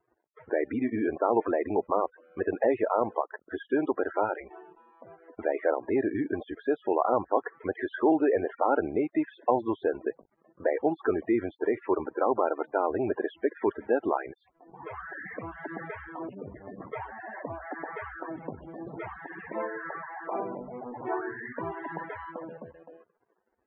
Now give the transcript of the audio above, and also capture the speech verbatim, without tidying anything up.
Wij bieden u een taalopleiding op maat, met een eigen aanpak, gesteund op ervaring. Wij garanderen u een succesvolle aanpak met geschoolde en ervaren natives als docenten. Bij ons kan u tevens terecht voor een betrouwbare vertaling met respect voor de deadlines.